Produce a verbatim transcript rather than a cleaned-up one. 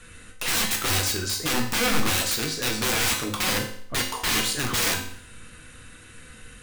Couch grasses and bear grasses, as they're often called, are coarse and hard.